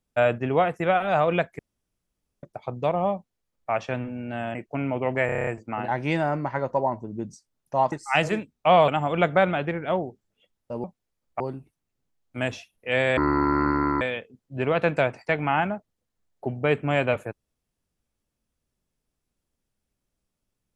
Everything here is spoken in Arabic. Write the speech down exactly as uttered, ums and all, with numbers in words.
دلوقتي بقى هقول لك تحضرها عشان آه، يكون الموضوع جاهز معاك. العجينه اهم حاجه طبعا في البيتزا. تعرف. عايزين اه انا هقول لك بقى المقادير الاول. طب قول. ماشي. آه، دلوقتي انت هتحتاج معانا كوبايه ميه دافيه.